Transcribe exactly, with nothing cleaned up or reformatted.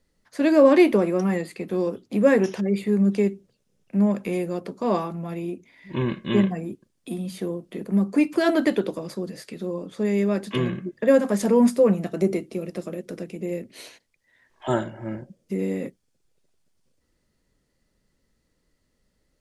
それが悪いとは言わないですけど、いわゆる大衆向けの映画とかはあんまりうんうん。出ない印象というか、まあ、クイックアンドデッドとかはそうですけど、それはちょっとなんか、うん。あれはなんかシャロン・ストーンになんか出てって言われたからやっただけで、はいはい。で、